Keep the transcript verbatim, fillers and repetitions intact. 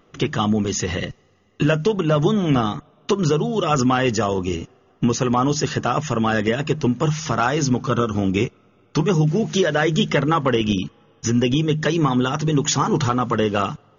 के कामों में से है। लतुबलवुन्ना, तुम जरूर आजमाए जाओगे। मुसलमानों से खिताब फरमाया गया कि तुम पर फराइज मुकर्रर होंगे, तुम्हें हुकूक की अदायगी करना पड़ेगी, जिंदगी में कई मामलात में नुकसान उठाना पड़ेगा,